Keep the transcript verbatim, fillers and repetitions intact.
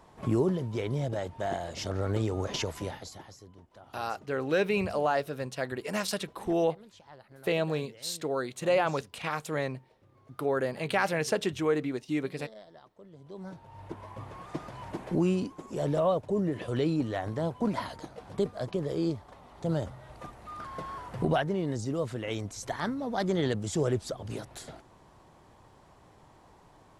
يقول لك دي عينيها بقت بقى شرانيه ووحشه وفيها حسد وبتاع. Uh, they're living a life of integrity, and that's such a cool family story. Today I'm with Catherine Gordon, and Catherine, it's such a joy to be with you because I. كل هدومها ويقلعوها كل الحلي اللي عندها كل حاجه تبقى كده ايه تمام، وبعدين ينزلوها في العين تستحمى وبعدين يلبسوها لبس ابيض.